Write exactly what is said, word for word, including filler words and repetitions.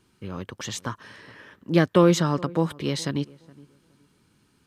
sijoituksesta, ja toisaalta pohtiessani,